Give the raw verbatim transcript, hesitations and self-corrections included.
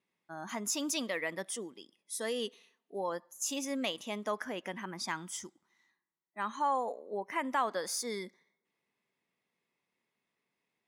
呃很亲近的人的助理，所以我其实每天都可以跟他们相处。然后我看到的是